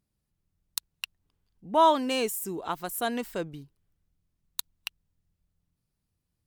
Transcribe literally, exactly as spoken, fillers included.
Bɔɔl no asiw afasa no fa bi.